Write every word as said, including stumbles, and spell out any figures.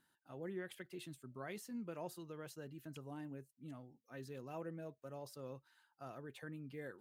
Uh, what are your expectations for Bryson, but also the rest of that defensive line with, you know, Isaiah Loudermilk, but also uh, a returning Garrett